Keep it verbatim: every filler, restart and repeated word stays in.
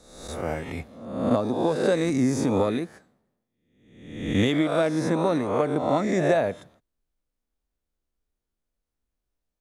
Swaggy. Now the question is, is it symbolic? Maybe it might be symbolic, but the point is that